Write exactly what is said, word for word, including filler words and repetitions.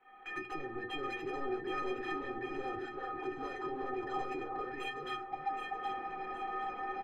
became majority owner behind the scene and began with Michael running higher operations.